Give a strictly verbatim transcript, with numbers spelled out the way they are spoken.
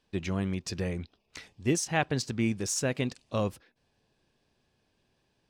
to join me today. This happens to be the second of